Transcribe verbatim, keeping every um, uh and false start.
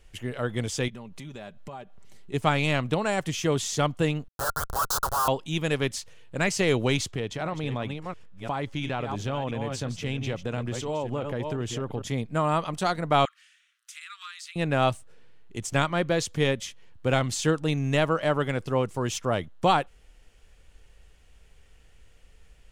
are going to say don't do that. But if I am, don't I have to show something, even if it's, and I say a waste pitch, I don't mean like five feet out of the zone and it's some changeup that I'm just, oh, look, I threw a circle change. No, I'm, I'm talking about tantalizing enough. It's not my best pitch, but I'm certainly never, ever going to throw it for a strike. But